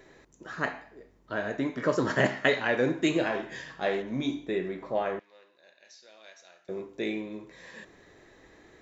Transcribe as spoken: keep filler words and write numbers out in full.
height I I think because of my height I don't think I I meet the requirement a~ as well as I don't think